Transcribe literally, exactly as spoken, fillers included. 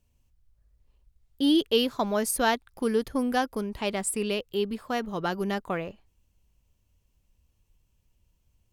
ই এই সময়ছোৱাত কুলোথুঙ্গা কোন ঠাইত আছিলে এই বিষয়ে ভবা গুণা কৰে।